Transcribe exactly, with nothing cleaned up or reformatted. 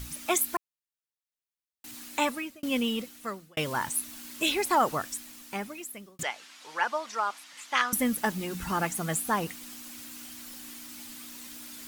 Everything you need for way less. Here's how it works. Every single day, Rebel drops thousands of new products on the site